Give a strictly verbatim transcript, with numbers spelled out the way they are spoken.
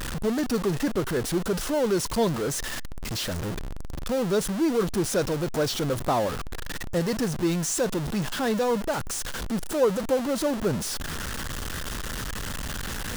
political hypocrites who control this Congress, he shouted, told us we were to settle the question of power, and it is being settled behind our backs before the Congress opens.